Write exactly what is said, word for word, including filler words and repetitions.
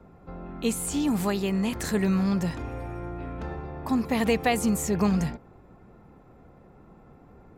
Et si on voyait naître le monde, qu'on ne perdait pas une seconde?